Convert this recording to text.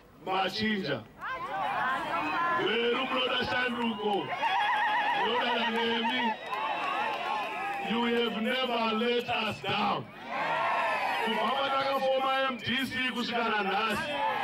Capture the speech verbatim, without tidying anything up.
Machinja. Leru broda Sanruko. You have never let us down.